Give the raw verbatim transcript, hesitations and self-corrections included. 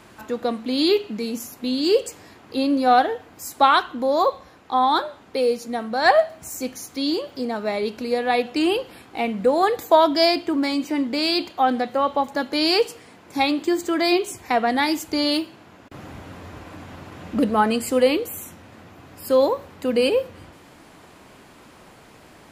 to complete this speech in your Spark book on page number sixteen in a very clear writing, and don't forget to mention date on the top of the page. Thank you students. Have a nice day. Good morning students. So today